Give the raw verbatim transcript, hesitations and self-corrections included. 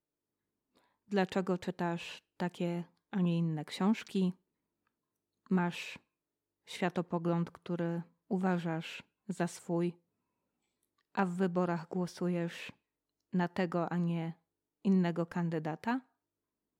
Dlaczego czytasz takie, a nie inne książki? Masz światopogląd, który uważasz za swój, a w wyborach głosujesz na tego, a nie innego kandydata?